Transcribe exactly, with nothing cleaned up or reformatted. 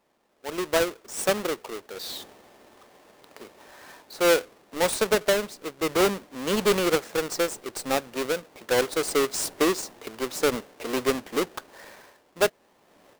only by some recruiters. Okay. So most of the times if they don't need any references, it's not given. It also saves space, it gives an elegant look. But